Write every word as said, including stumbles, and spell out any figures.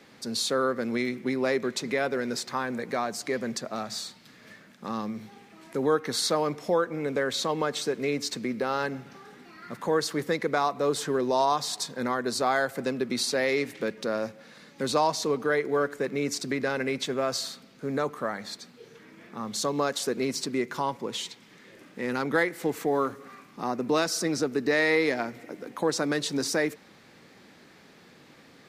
and serve, and we, we labor together in this time that God's given to us. Um, the work is so important, and there's so much that needs to be done. Of course, we think about those who are lost and our desire for them to be saved, but uh, there's also a great work that needs to be done in each of us who know Christ. Um, so much that needs to be accomplished. And I'm grateful for uh, the blessings of the day. Uh, of course, I mentioned the safe.